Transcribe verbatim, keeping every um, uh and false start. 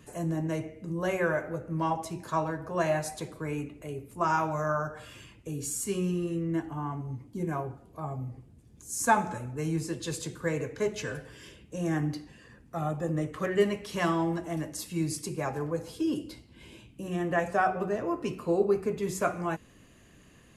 And then they layer it with multicolored glass to create a flower, a scene, um, you know, um, something. They use it just to create a picture. And uh, then they put it in a kiln and it's fused together with heat. And I thought, well, that would be cool. We could do something like